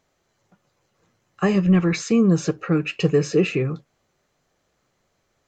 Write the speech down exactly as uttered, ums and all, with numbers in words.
I have never seen this approach to this issue.